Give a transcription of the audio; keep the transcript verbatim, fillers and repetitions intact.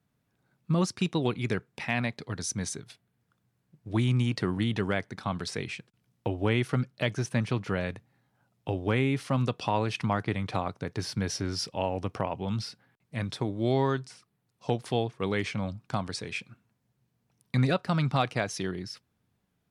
Most people were either panicked or dismissive. We need to redirect the conversation away from existential dread, away from the polished marketing talk that dismisses all the problems, and towards hopeful relational conversation. In the upcoming podcast series,